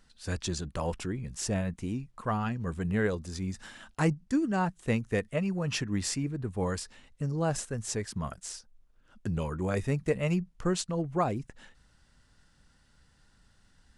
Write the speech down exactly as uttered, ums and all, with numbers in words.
such as adultery, insanity, crime, or venereal disease, I do not think that anyone should receive a divorce in less than six months. Nor do I think that any personal right